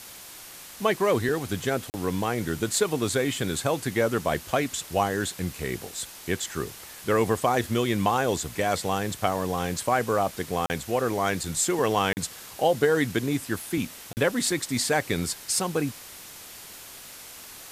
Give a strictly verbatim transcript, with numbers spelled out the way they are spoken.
Mike Rowe here with a gentle reminder that civilization is held together by pipes, wires, and cables. It's true. There are over five million miles of gas lines, power lines, fiber optic lines, water lines, and sewer lines, all buried beneath your feet. And every sixty seconds, somebody